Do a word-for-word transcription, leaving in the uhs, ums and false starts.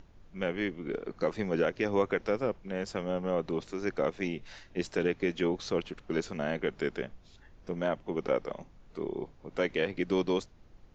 मैं भी काफी मजाकिया हुआ करता था अपने समय में, और दोस्तों से काफी इस तरह के जोक्स और चुटकुले सुनाया करते थे। तो मैं आपको बताता हूँ। तो होता क्या है कि दो दोस्त